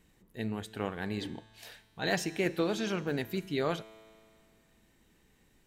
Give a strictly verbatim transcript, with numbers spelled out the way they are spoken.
en nuestro organismo, ¿vale? Así que todos esos beneficios